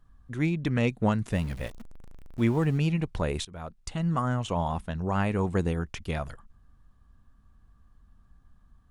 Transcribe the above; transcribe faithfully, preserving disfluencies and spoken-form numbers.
Agreed to make one thing of it. We were to meet at a place about ten miles off and ride over there together.